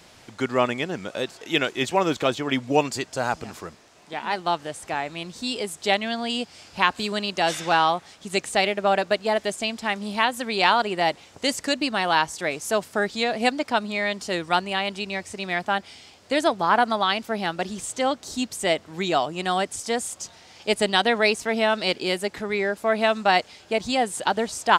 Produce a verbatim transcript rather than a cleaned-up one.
good running in him. It's, you know, it's one of those guys you really want it to happen yeah. for him. Yeah, I love this guy. I mean, he is genuinely happy when he does well. He's excited about it, but yet at the same time, he has the reality that this could be my last race. So for he him to come here and to run the I N G New York City Marathon, there's a lot on the line for him, but he still keeps it real. You know, it's just, it's another race for him. It is a career for him, but yet he has other stuff.